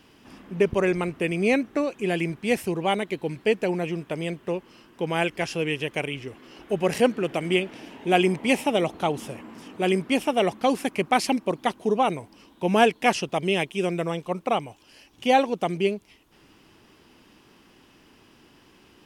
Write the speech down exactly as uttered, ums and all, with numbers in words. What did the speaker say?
de por el mantenimiento y la limpieza urbana que compete a un ayuntamiento, como es el caso de Villacarrillo. O, por ejemplo, también la limpieza de los cauces, la limpieza de los cauces que pasan por casco urbano, como es el caso también aquí donde nos encontramos, que es algo también